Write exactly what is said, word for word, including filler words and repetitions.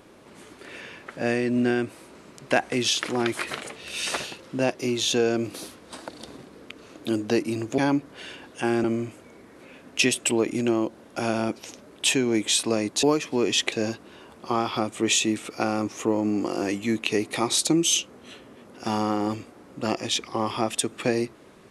and uh, that is like that is um, the Invocam. And um, just to let you know, uh, two weeks later, voice works I have received um, from uh, U K Customs. Um, that is, I have to pay